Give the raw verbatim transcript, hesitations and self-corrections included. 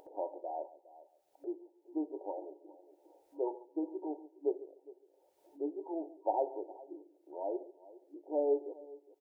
talk about is physical energy. So physical fitness, physical vibrancy, right? Because